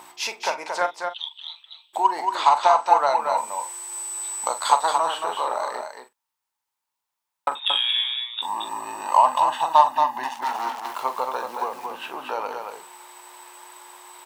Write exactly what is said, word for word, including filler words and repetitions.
শিক্ষাবিদরা করে খাতা পোড়ানো বা খাতা নষ্ট করা অর্ধ শতাব্দী বিশ্ববিদ্যালয়